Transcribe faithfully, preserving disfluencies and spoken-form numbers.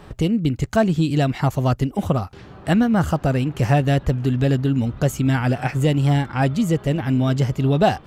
بانتقاله إلى محافظات أخرى. أمام خطر كهذا تبدو البلد المنقسمة على أحزانها عاجزة عن مواجهة الوباء،